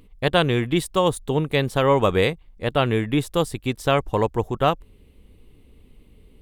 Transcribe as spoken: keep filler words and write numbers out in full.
এটা নিৰ্দিষ্ট স্তন কেন্সাৰৰ বাবে এটা নিৰ্দিষ্ট চিকিৎসাৰ ফলপ্ৰসূতা পৰীক্ষা কৰা হয়।